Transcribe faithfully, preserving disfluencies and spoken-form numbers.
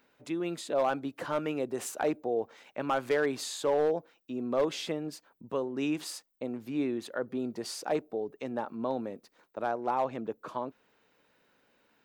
Doing so, I'm becoming a disciple, and my very soul, emotions, beliefs, and views are being discipled in that moment that I allow him to conquer.